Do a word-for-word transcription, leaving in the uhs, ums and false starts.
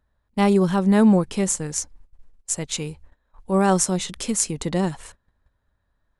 "Now you will have no more kisses," said she, "or else I should kiss you to death."